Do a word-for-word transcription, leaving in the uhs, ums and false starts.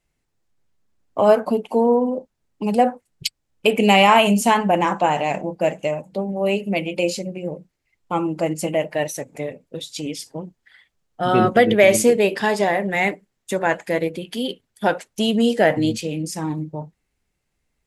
और खुद को मतलब एक नया इंसान बना पा रहा है वो करते हो, तो वो एक मेडिटेशन भी हो, हम कंसिडर कर सकते हैं उस चीज को। बिल्कुल बट बिल्कुल वैसे बिल्कुल। देखा जाए, मैं जो बात कर रही थी कि भक्ति भी करनी हम्म, चाहिए इंसान को।